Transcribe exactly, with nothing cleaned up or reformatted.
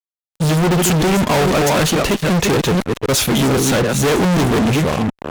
Sie wurde zudem auch als Architektin tätig, was für ihre Zeit sehr ungewöhnlich war.